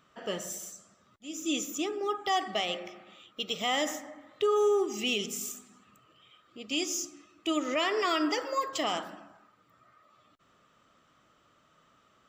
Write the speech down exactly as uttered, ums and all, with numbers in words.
purpose. This is a motorbike. It has two wheels. It is to run on the motor.